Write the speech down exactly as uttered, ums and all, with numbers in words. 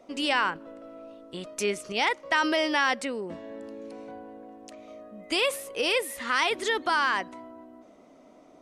India. It is near Tamil Nadu. This is Hyderabad.